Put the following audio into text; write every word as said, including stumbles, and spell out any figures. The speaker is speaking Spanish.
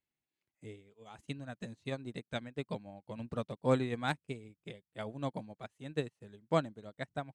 eh, haciendo una atención directamente como con un protocolo y demás que, que, que a uno como paciente se lo impone, pero acá estamos